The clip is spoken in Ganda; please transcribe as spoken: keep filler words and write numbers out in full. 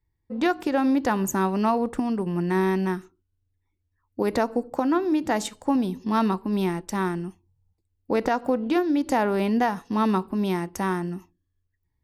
ddyo kilomita musanvu n'obutundu munaana. Weta ku kkono mita kikumi mu amakumi ataano. Weta ku ddyo mita lwenda mu amakumi ataano.